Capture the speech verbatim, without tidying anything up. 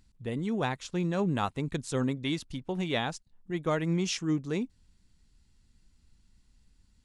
"Then you actually know nothing concerning these people?" he asked, regarding me shrewdly.